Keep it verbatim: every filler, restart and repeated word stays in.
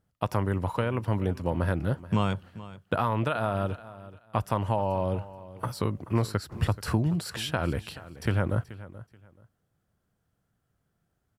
att han vill vara själv, han vill inte vara med henne. Nej. Det andra är att han har alltså någon slags platonsk kärlek till henne.